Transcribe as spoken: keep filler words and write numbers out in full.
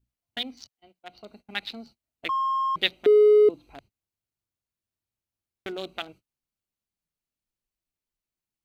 things and WebSocket connections, like different load patterns. Load balance